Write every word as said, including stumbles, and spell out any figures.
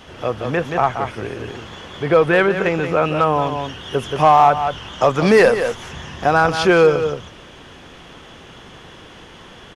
of the mythocracy, because everything that's unknown is part of the myth. And I'm sure